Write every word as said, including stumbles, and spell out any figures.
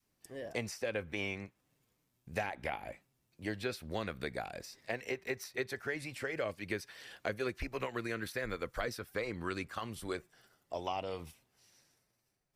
yeah. instead of being that guy. You're just one of the guys. And it, it's it's a crazy trade-off because I feel like people don't really understand that the price of fame really comes with a lot of